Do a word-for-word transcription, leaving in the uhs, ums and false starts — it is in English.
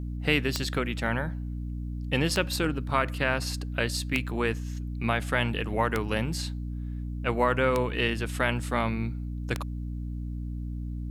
Hey, this is Cody Turner. In this episode of the podcast, I speak with my friend Eduardo Lins. Eduardo is a friend from the